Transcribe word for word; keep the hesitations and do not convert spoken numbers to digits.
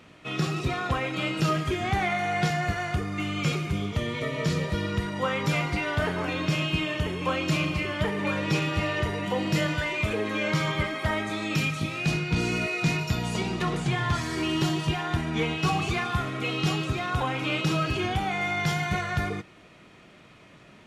怀念昨天的你，怀念着你，怀念着你，红着泪眼在记忆起，心中想你，眼中想你，怀念昨天。